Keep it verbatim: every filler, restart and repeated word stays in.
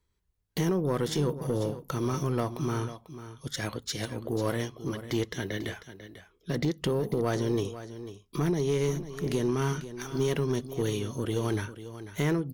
En owoto ci oo ka ma olok ma ocako cek ogure madit adada. Ladit to owacho ni man aye gin ma amyero me kweyo Oriona. En